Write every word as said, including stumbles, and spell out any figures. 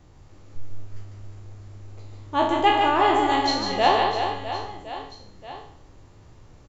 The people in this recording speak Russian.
а ты такая значит да